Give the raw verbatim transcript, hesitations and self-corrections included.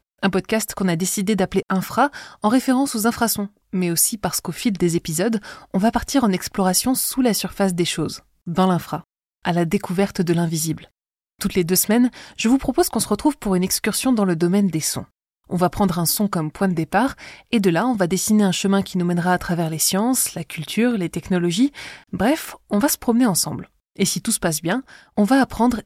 Un podcast qu'on a décidé d'appeler Infra en référence aux infrasons, mais aussi parce qu'au fil des épisodes, on va partir en exploration sous la surface des choses, dans l'infra, à la découverte de l'invisible. Toutes les deux semaines, je vous propose qu'on se retrouve pour une excursion dans le domaine des sons. On va prendre un son comme point de départ, et de là, on va dessiner un chemin qui nous mènera à travers les sciences, la culture, les technologies. Bref, on va se promener ensemble. Et si tout se passe bien, on va apprendre